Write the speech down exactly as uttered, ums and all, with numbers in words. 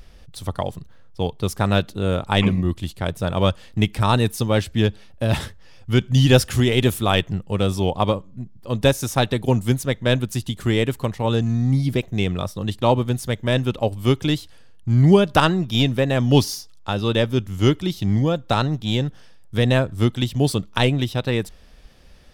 zu verkaufen. So, das kann halt äh, eine Möglichkeit sein. Aber Nick Khan jetzt zum Beispiel äh, wird nie das Creative leiten oder so. Aber, und das ist halt der Grund, Vince McMahon wird sich die Creative Kontrolle nie wegnehmen lassen. Und ich glaube, Vince McMahon wird auch wirklich nur dann gehen, wenn er muss. Also der wird wirklich nur dann gehen, wenn er wirklich muss. Und eigentlich hat er jetzt